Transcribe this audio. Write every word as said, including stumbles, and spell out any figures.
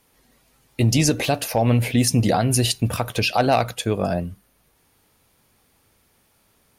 In diese Plattformen fließen die Ansichten praktisch aller Akteure ein.